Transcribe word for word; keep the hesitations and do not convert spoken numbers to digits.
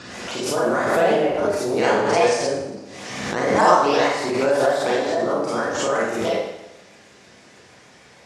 She's one of my favorite person, you know, Tyson. And it helped me actually because I spent a long time trying to get